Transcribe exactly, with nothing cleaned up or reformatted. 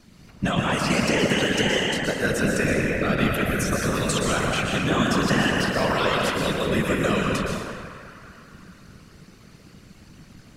No, I see a dent. There's a dent. That's a dent. Not even. It's like a little scratch. And now it's a dent. All right. We'll leave a note.